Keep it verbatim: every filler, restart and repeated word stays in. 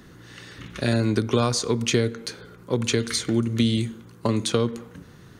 and the glass object objects would be on top